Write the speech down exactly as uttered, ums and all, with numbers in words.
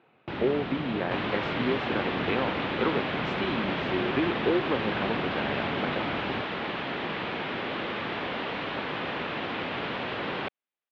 오비이알에스이에스가 되는데요. 여러분, seize를 over해 가는 거잖아요. 맞죠?